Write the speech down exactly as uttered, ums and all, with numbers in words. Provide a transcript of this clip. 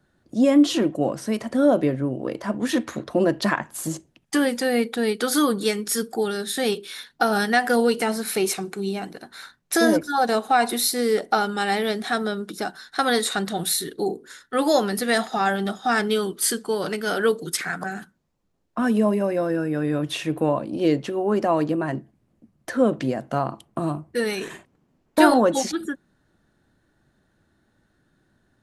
腌制过，所以它特别入味，它不是普通的炸鸡。对对对，都是有腌制过的，所以呃，那个味道是非常不一样的。这对，个的话，就是呃，马来人他们比较他们的传统食物。如果我们这边华人的话，你有吃过那个肉骨茶吗？啊，有有有有有有吃过，也这个味道也蛮特别的，嗯。对，就但我其实我不知